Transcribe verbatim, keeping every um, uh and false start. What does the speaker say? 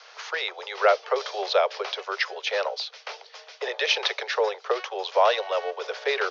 free when you route Pro Tools output to virtual channels. In addition to controlling Pro Tools volume level with a fader